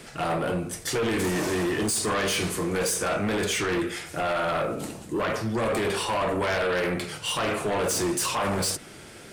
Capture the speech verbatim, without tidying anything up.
Um, and clearly the, the inspiration from this, that military, uh, like rugged, hard-wearing, high-quality, timeless